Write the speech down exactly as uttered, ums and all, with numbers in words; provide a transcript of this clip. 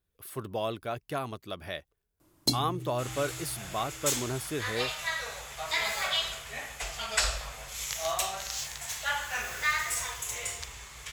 fit بال کا کیا مطلب ہے عام طور پر اس بات پر منحصر ہے